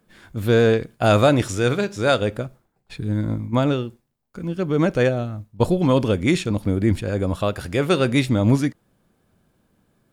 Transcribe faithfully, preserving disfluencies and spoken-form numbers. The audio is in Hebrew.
ואהבה נכזבת, זה הרקע, שמלר כנראה באמת היה בחור מאוד רגיש, אנחנו יודעים שהיה גם אחר כך גבר רגיש מהמוזיקה,